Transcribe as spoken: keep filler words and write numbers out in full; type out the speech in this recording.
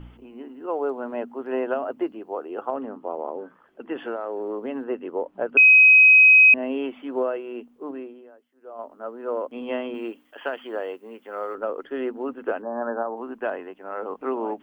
ဒီရွေးဝဲဝင်မဲ့ကိုယ်စားလှယ်လောင်းအစ်စ်တွေပေါ့လေအဟောင်းတွေမပါပါဘူးအစ်စ်ဆိုတာဟိုမင်းအစ်စ်တွေပေါ့အဲနိုင်ငံရေးစီးပွားရေးဥပဒေရေးရှုထောင့်နောက်ပြီးတော့ငြိမ်းချမ်းရေးအစရှိတာတွေဒီနေ့ကျွန်တော်တို့တော့အထွေထွေဘုဒ္ဓတာနိုင်ငံတကာဘုဒ္ဓတာတွေလည်းကျွန်တော်တို့